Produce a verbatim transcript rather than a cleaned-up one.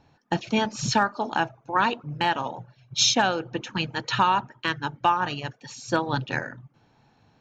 A thin circle of bright metal showed between the top and the body of the cylinder.